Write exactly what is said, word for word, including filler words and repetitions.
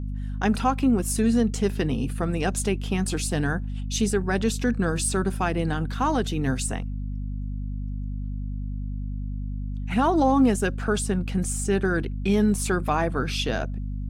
I'm talking with Susan Tiffany from the Upstate Cancer Center. She's a registered nurse certified in oncology nursing. How long is a person considered in survivorship?